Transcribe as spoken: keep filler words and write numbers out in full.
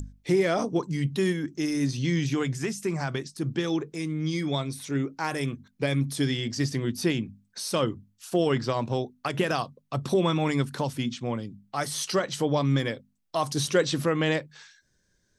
Here, what you do is use your existing habits to build in new ones through adding them to the existing routine. So, for example, I get up, I pour my morning of coffee each morning. I stretch for one minute. After stretching for a minute,